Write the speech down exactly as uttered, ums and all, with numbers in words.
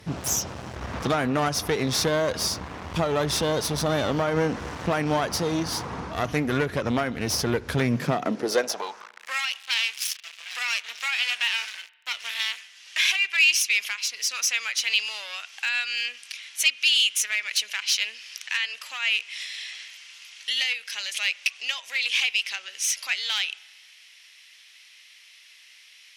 I don't know, nice fitting shirts, polo shirts or something at the moment, plain white tees. I think the look at the moment is to look clean cut and presentable. Bright clothes, bright, the brighter the better, like my hair. Hobro used to be in fashion, it's not so much anymore. Um, so beads are very much in fashion, and quite low colours, like not really heavy colours, quite light.